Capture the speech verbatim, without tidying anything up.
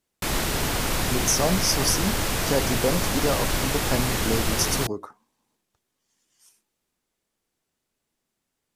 Mit Song Souci kehrt die Band wieder auf Independent-Labels zurück.